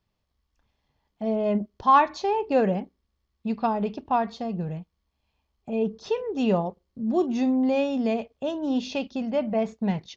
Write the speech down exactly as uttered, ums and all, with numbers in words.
E, parçaya göre, yukarıdaki parçaya göre e, kim diyor bu cümleyle en iyi şekilde best match